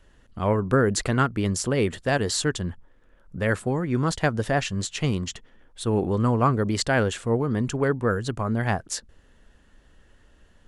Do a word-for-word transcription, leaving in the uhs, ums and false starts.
Our birds cannot be enslaved, that is certain. Therefore, you must have the fashions changed, so it will no longer be stylish for women to wear birds upon their hats."